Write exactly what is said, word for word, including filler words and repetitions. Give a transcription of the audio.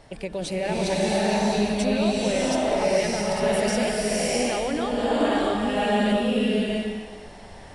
Que consideramos aquí muy chulo, pues apoyando a nuestro F S, un abono para dos mil